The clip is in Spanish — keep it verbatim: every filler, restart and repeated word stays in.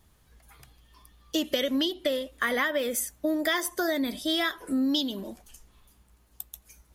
Y permite a la vez un gasto de energía mínimo.